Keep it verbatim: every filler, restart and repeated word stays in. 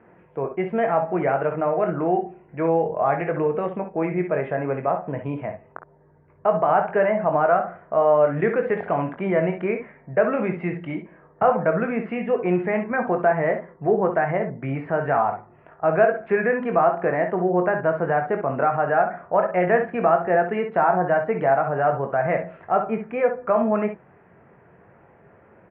तो इसमें आपको याद रखना होगा, लो जो आर डी डब्ल्यू होता है उसमें कोई भी परेशानी वाली बात नहीं है। अब बात करें हमारा ल्यूकोसाइट्स काउंट की, यानी कि डब्ल्यू बी सी की। अब डब्ल्यू बी सी जो इन्फेंट में होता है वो होता है बीस हज़ार। अगर चिल्ड्रन की बात करें तो वो होता है दस हज़ार से पंद्रह हज़ार, और एडल्ट की बात करें तो ये चार हज़ार से ग्यारह हज़ार होता है। अब इसके कम होने